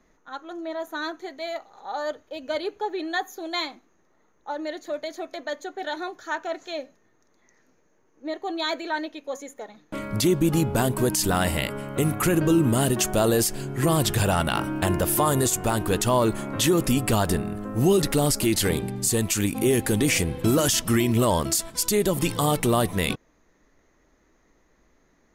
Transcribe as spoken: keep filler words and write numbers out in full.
आप लोग मेरा साथ दे और एक गरीब का विन्नत सुने और मेरे छोटे छोटे बच्चों पे रहम खा करके मेरे को न्याय दिलाने की कोशिश करें। J B D Banquets लाए हैं Incredible Marriage Palace Rajgharana and the finest banquet hall Jyoti Garden. World class catering, centrally air conditioned, lush green lawns, state of the art lighting.